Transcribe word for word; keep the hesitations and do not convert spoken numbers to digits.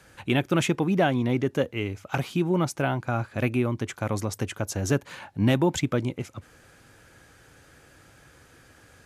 Jinak to naše povídání najdete i v archivu na stránkách region tečka rozhlas tečka cé zet nebo případně i v